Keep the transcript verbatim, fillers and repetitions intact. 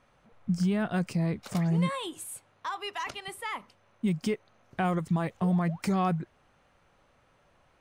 Yeah, okay, fine. Nice! I'll be back in a sec. You get out of my... Oh my god.